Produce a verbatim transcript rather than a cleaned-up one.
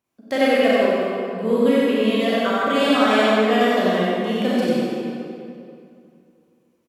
ഉത്തരവിട്ടപ്പോൾ Google പിന്നീട് അപ്രിയമായ ഉള്ളടക്കങ്ങൾ നീക്കം ചെയ്തു.